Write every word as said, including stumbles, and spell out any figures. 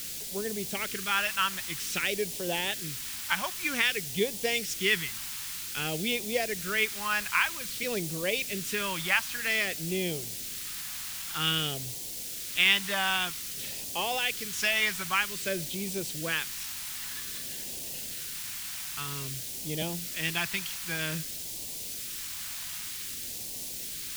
We're going to be talking about it, and I'm excited for that. And I hope you had a good Thanksgiving. Uh, we, we had a great one. I was feeling great until yesterday at noon. Um, and uh, all I can say is the Bible says Jesus wept. Um, you know, and I think the